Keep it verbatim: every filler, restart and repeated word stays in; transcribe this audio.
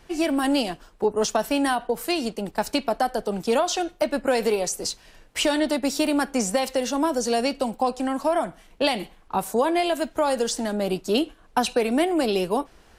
Η Γερμανία που προσπαθεί να αποφύγει την καυτή πατάτα των κυρώσεων επί προεδρίας της. Ποιο είναι το επιχείρημα της δεύτερης ομάδας, δηλαδή των κόκκινων χωρών? Λένε, αφού ανέλαβε πρόεδρος στην Αμερική, ας περιμένουμε λίγο